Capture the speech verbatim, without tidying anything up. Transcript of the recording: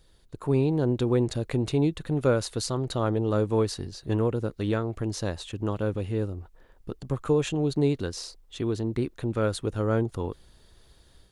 The queen and De Winter continued to converse for some time in low voices, in order that the young princess should not overhear them, but the precaution was needless. She was in deep converse with her own thoughts.